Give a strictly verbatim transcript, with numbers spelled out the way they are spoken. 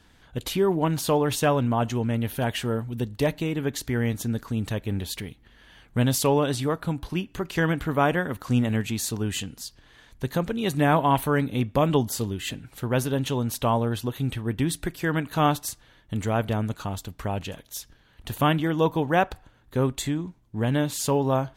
a Tier one solar cell and module manufacturer with a decade of experience in the clean tech industry. ReneSola is your complete procurement provider of clean energy solutions. The company is now offering a bundled solution for residential installers looking to reduce procurement costs and drive down the cost of projects. To find your local rep, go to Rene Sola